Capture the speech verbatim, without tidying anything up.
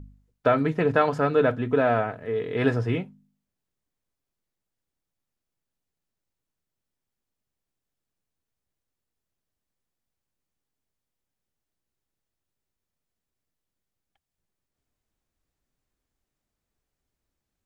¿También viste que estábamos hablando de la película eh, Él es así?